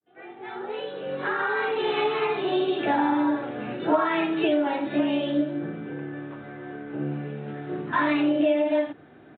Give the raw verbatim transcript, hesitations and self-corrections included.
One, two, and three. Undo the